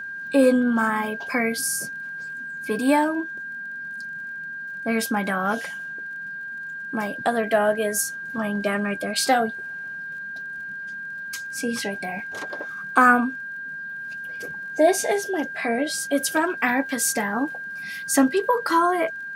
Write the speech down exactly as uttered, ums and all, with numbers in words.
In my purse video, there's my dog. My other dog is laying down right there. Stowie. See, he's right there. Um, this is my purse. It's from Aeropostale. Some people call it